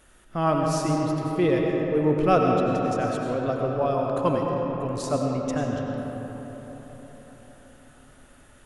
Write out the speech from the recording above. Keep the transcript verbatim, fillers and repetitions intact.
Hans seems to fear we will plunge into this asteroid like a wild comet gone suddenly tangent.